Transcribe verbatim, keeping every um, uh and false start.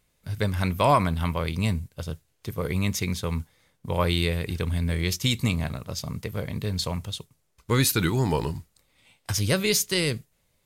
vem han var, men han var ingen, alltså det var ju ingenting som var i, i de här nöjestidningarna eller sånt. Det var ju inte en sån person. Vad visste du om honom? Alltså jag visste